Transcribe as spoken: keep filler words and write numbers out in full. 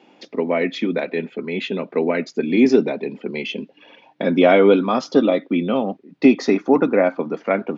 provides you that information or provides the laser that information. And the I O L master, like we know, takes a photograph of the front of